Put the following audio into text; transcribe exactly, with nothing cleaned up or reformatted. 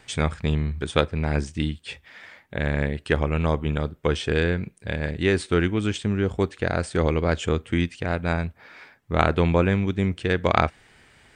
شناختیم به صورت نزدیک که حالا نابینا باشه، یه استوری گذاشتیم روی خودکست یا حالا بچه‌ها توییت کردن و دنبال این بودیم که با اف...